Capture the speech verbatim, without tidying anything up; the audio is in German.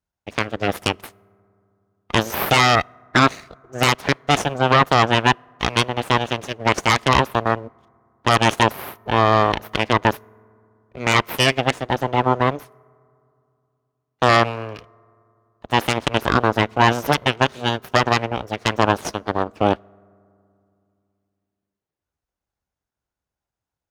bekannt wird als Cats. Also es ist ja auch sehr taktisch und so weiter, also er wird am Ende nicht dadurch entschieden, wer stärker ist, sondern dadurch, dass äh, Starkart das mehr zielgerichtet ist in dem Moment. Ähm, deswegen finde ich es auch noch sehr cool. Also es wird nicht wirklich eine zwei drei Minuten Sequenz, aber es ist schon verdammt cool.